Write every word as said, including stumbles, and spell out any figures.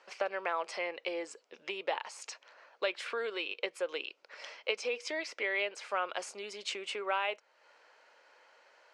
Thunder Mountain is the best. Like, truly, it's elite. It takes your experience from a snoozy choo-choo ride